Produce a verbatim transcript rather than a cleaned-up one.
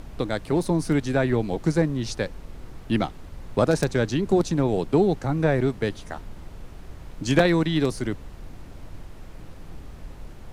が共存する時代を目前にして、今私たちは人工知能をどう考えるべきか。時代をリードする